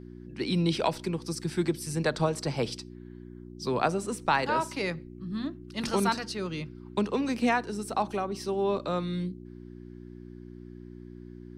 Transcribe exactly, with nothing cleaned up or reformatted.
ihnen nicht oft genug das Gefühl gibt, sie sind der tollste Hecht. So, also es ist beides. Ah, okay. Mhm. Interessante und, Theorie. Und umgekehrt ist es auch, glaube ich, so, ähm,